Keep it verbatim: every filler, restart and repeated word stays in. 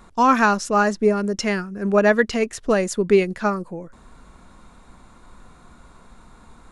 Our house lies beyond the town, and whatever takes place will be in Concord.